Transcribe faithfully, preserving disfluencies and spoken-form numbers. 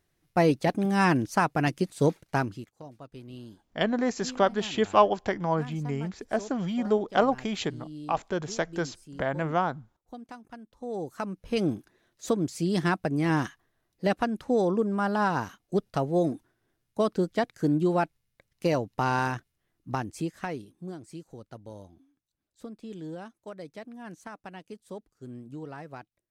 ไปจัดงานชาปนกิจศพตามหีดของประเพณี Analysts describe the shift out of technology names as a relocation after the sector's banner run ความทั้งพันโทคำเพ่งส้มศรีหาปัญญาและพันโทรุ่นมาล่าอุทธวงศ์ก็ถูกจัดขึ้นอยู่วัดแก้วปาบ้านสีไข่เมืองสีโคตะบองส่วนที่เหลือก็ได้จัดงานชาปนกิจศพขึ้นอยู่หลายวัด